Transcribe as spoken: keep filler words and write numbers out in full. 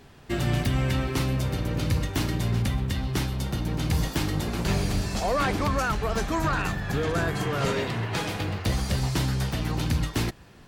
All right, good round, brother, good round. Relax, Larry.